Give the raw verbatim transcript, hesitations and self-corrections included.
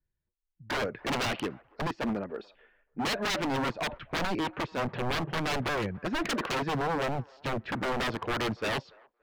Good, in a vacuum. At least some of the numbers. Net revenue was up twenty-eight percent to one point nine billion dollars. Isn't that kind of crazy? We're running two billion dollars a quarter in sales.